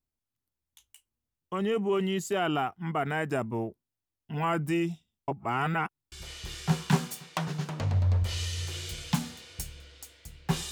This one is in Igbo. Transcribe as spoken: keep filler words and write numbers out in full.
Onye bụ onye isi ala mba Niger bụ Nwadi Okpana.